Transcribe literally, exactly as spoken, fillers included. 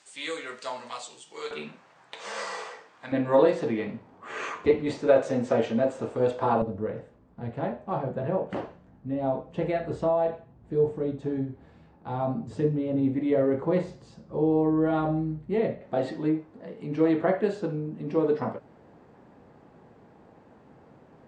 Feel your abdominal muscles working. And then release it again. Get used to that sensation. That's the first part of the breath. Okay, I hope that helps. Now check out the site. Feel free to um, send me any video requests, or um, yeah, basically enjoy your practice and enjoy the trumpet.